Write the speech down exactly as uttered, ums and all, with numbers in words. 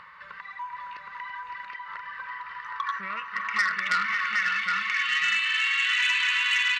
Create the character.